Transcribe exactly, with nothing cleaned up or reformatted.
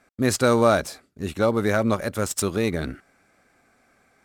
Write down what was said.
Mister White, ich glaube, wir haben noch etwas zu regeln.